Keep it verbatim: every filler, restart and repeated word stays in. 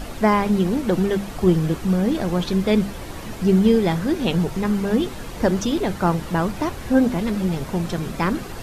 và những động lực quyền lực mới ở Washington, dường như là hứa hẹn một năm mới, thậm chí là còn bão táp hơn cả năm hai nghìn không trăm mười tám.